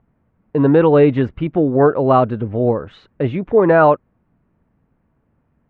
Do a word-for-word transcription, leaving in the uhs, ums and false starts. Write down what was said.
in the Middle Ages, people weren't allowed to divorce. As you point out,